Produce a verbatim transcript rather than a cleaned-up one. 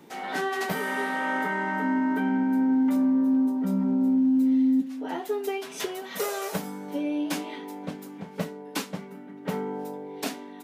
Whatever makes you happy.